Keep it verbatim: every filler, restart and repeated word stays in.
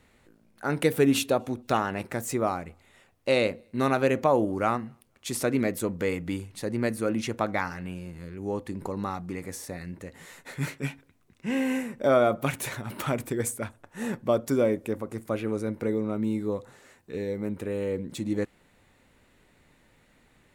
anche felicità puttana e cazzi vari, e non avere paura, ci sta di mezzo Baby, ci sta di mezzo Alice Pagani, il vuoto incolmabile che sente. eh, a, parte, a parte questa battuta che, che facevo sempre con un amico eh, mentre ci divertivamo.